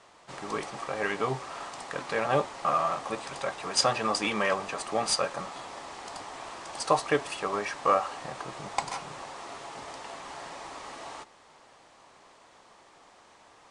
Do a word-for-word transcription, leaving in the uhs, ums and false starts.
Be waiting for, here we go. Get there now. Uh, click here to activate Sanjana's email in just one second. Stop script if you wish, but yeah, clicking continue.